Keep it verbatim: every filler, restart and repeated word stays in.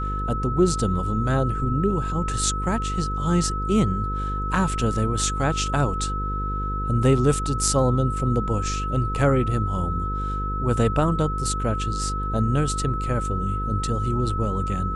at the wisdom of a man who knew how to scratch his eyes in after they were scratched out. And they lifted Solomon from the bush and carried him home, where they bound up the scratches and nursed him carefully until he was well again.